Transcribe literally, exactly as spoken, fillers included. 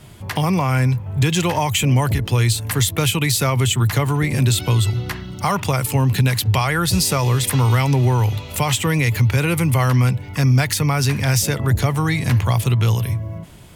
Online, digital auction marketplace for specialty salvage recovery and disposal. Our platform connects buyers and sellers from around the world, fostering a competitive environment and maximizing asset recovery and profitability.